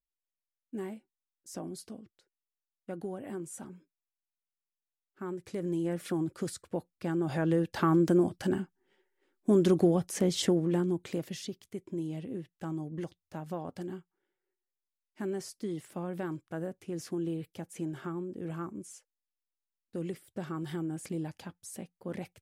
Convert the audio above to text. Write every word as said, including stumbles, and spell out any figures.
Nej, sa hon stolt. Jag går ensam. Han klev ner från kuskbocken och höll ut handen åt henne. Hon drog åt sig kjolen och klev försiktigt ner utan att blotta vaderna. Hennes styvfar väntade tills hon lirkat sin hand ur hans. Då lyfte han hennes lilla kappsäck och räckte